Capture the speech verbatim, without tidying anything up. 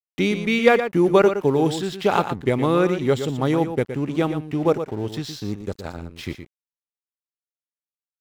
T B یا tuberculosis چھِ اکھ بٮ۪مٲرۍ یۄس مایوبیکٹیریم ٹیوبرکلوسس سۭتۍ گژھان چھِ۔